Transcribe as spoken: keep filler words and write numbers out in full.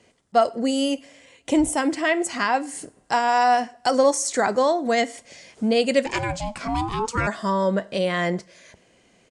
But we can sometimes have uh, a little struggle with negative energy coming into our home and